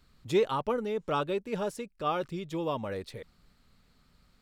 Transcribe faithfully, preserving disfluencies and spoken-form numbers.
જે આપણને પ્રાગૈતિહાસિક કાળથી જોવા મળે છે.